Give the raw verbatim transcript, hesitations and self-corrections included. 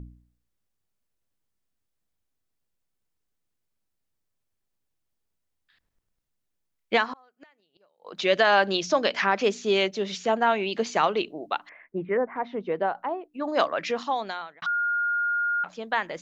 然后，那你有觉得你送给他这些就是相当于一个小礼物吧？你觉得他是觉得，哎，拥有了之后呢，然后两天半的